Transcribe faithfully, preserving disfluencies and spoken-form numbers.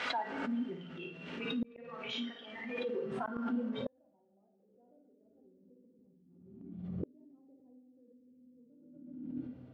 तारीफ नहीं लगेंगे, लेकिन मीडिया फाउंडेशन का कहना है कि वो इंसानों की मुश्किल